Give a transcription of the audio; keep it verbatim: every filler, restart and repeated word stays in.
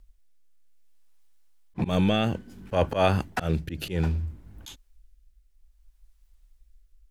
Mama, papa and pikin